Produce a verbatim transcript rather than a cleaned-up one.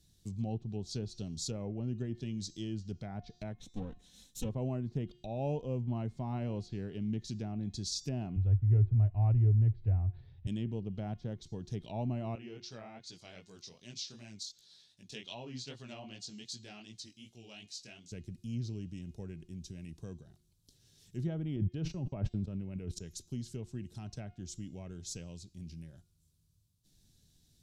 of multiple systems. So one of the great things is the batch export. So if I wanted to take all of my files here and mix it down into stems, I could go to my audio mixdown, enable the batch export, take all my audio tracks, if I have virtual instruments, and take all these different elements and mix it down into equal length stems that could easily be imported into any program. If you have any additional questions on the Windows six, please feel free to contact your Sweetwater sales engineer.